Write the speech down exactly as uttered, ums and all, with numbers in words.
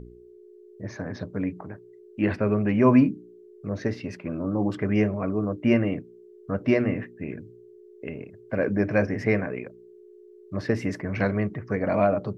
esa, esa película. Y hasta donde yo vi, no sé si es que no, no busqué bien o algo, no tiene, no tiene este, eh, detrás de escena, digamos. No sé si es que realmente fue grabada